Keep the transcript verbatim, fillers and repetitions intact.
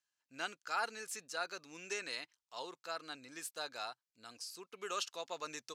ನನ್ ಕಾರ್ ನಿಲ್ಸಿದ್ ಜಾಗದ್ ಮುಂದೆನೇ ಅವ್ರ್ ಕಾರ್ನ ನಿಲ್ಲಿಸ್ದಾಗ ನಂಗ್ ಸುಟ್ಬಿಡೋಷ್ಟ್ ಕೋಪ ಬಂದಿತ್ತು.